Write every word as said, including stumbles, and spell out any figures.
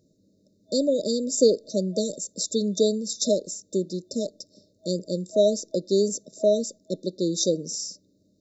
M O M said conducts stringent checks to detect and enforce against false applications.